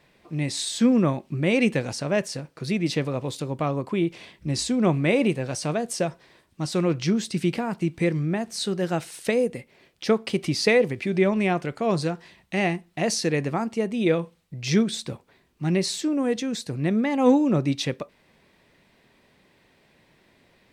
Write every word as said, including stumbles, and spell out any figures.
Nessuno merita la salvezza, così diceva l'Apostolo Paolo qui, nessuno merita la salvezza, ma sono giustificati per mezzo della fede. Ciò che ti serve più di ogni altra cosa è essere davanti a Dio giusto, ma nessuno è giusto, nemmeno uno, dice Paolo.